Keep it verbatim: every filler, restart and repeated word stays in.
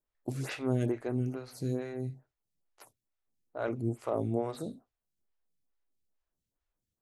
Uy, marica, no lo sé. ¿Algo famoso?